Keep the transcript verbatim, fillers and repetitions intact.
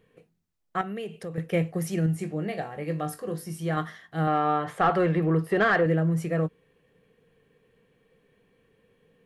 Ammetto, perché è così, non si può negare, che Vasco Rossi sia eh, stato il rivoluzionario della musica rock.